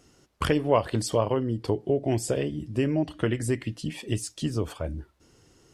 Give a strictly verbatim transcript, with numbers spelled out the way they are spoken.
Prévoir qu'il soit remis au Haut Conseil démontre que l'exécutif est schizophrène.